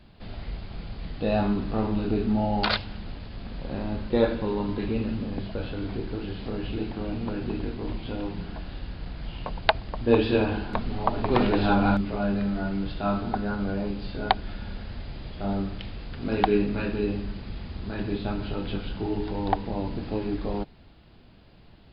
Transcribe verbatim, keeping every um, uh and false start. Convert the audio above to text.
They are probably a bit more uh, careful on beginning, especially because it's very slicker and very difficult. So there's a well, good to have riding and start at a younger age. Uh, so maybe, maybe, maybe some sorts of school for, for before you go.